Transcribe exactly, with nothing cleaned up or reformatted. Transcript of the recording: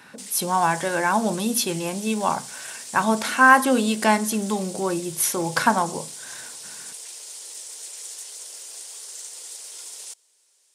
喜欢玩这个，然后我们一起联机玩，然后他就一杆进洞过一次，我看到过。